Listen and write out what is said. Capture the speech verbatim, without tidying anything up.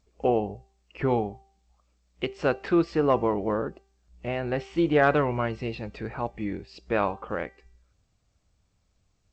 오, 교. It's a two-syllable word, and let's see the other romanization to help you spell correct.